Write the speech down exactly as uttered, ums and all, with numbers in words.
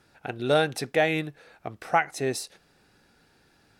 and learn to gain and practice